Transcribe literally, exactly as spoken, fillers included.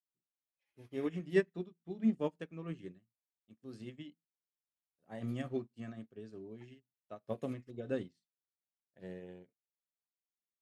Porque hoje em dia tudo tudo envolve tecnologia, né. Inclusive, a minha rotina na empresa hoje está totalmente ligada a isso. Eh